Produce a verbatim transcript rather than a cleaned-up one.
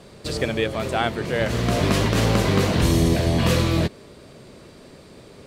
It's just going to be a fun time for sure.